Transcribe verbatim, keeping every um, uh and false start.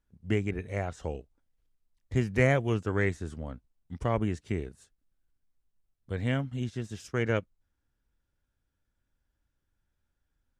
bigoted asshole. His dad was the racist one, and probably his kids. But him, he's just a straight up